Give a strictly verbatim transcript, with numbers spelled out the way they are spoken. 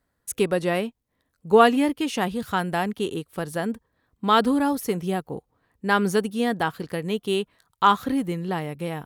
اس کے بجائے گوالیار کے شاہی خاندان کے ایک فرزند مادھوراؤ سندھیا کو نامزدگیاں داخل کرنے کے آخری دن لایا گیا ۔